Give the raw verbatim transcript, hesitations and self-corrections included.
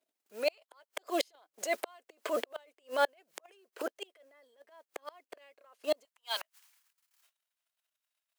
में अत्त खुश हां जे भारती फुटबाल टीमा ने बड़ी फुर्ती कन्नै लगातार त्रै ट्राफियां जित्तियां न।